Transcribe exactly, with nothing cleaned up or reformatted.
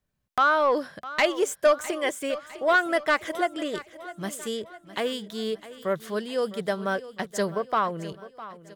ꯋꯥꯎ! ꯑꯩꯒꯤ ꯁ꯭ꯇꯣꯛꯁꯤꯡ ꯑꯁꯤ ꯋꯥꯡꯅ ꯀꯥꯈꯠꯂꯛꯂꯤ! ꯃꯁꯤ ꯑꯩꯒꯤ ꯄꯣꯔꯠꯐꯣꯂꯤꯑꯣꯒꯤꯗꯃꯛ ꯑꯆꯧꯕ ꯄꯥꯎꯅꯤ꯫